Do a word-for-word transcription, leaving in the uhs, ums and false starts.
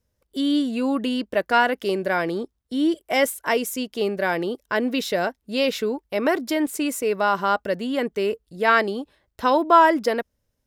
EUD. प्रकारकेन्द्राणि ई.एस्.ऐ.सी.केन्द्राणि अन्विष येषु एमर्जेन्सी सेवाः प्रदीयन्ते, यानि थौबाल् जनपदे